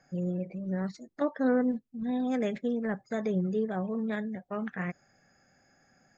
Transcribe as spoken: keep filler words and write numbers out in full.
thì thì nó sẽ tốt hơn, nghe đến khi lập gia đình đi vào hôn nhân là con cái.